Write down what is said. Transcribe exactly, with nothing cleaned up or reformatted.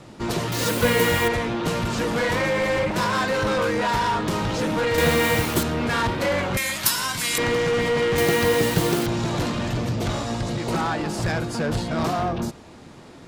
Живий, живий, алілуя, живий, навіки, амінь. Співає серце знов.